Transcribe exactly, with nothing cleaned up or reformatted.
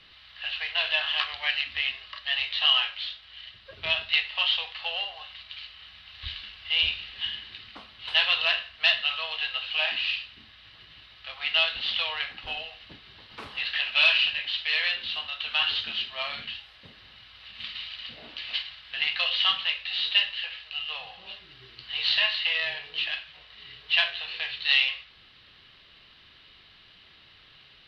as we no doubt have already been many times. But the Apostle Paul, he never let, met the Lord in the flesh, but we know the story of Paul, his conversion experience on the Damascus road. But he got something distinctive from the Lord. He says here in chapter fifteen,